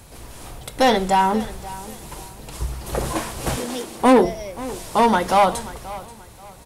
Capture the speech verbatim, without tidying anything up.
To burn him down. Oh, oh my god.